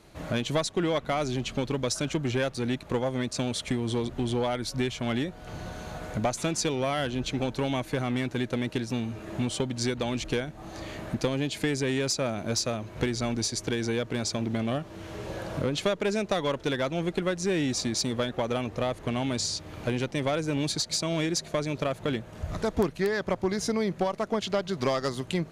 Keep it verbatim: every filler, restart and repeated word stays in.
A gente vasculhou a casa, a gente encontrou bastante objetos ali, que provavelmente são os que os usuários deixam ali. Bastante celular, a gente encontrou uma ferramenta ali também que eles não, não soube dizer de onde que é. Então a gente fez aí essa, essa prisão desses três aí, a apreensão do menor. A gente vai apresentar agora para o delegado, vamos ver o que ele vai dizer aí, se, se vai enquadrar no tráfico ou não, mas a gente já tem várias denúncias que são eles que fazem o tráfico ali. Até porque para a polícia não importa a quantidade de drogas, o que